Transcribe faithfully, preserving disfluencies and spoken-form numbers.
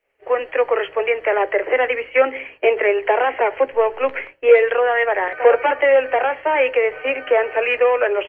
Encuentro correspondiente a la tercera división entre el Tarrasa Fútbol Club y el Roda de Bará. Por parte del Tarrasa hay que decir que han salido en los